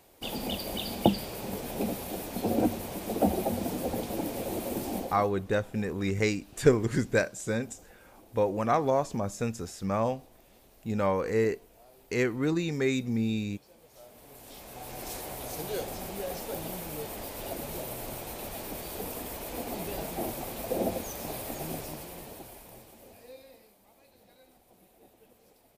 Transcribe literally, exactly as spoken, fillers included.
I would definitely hate to lose that sense. But when I lost my sense of smell, you know, it it really made me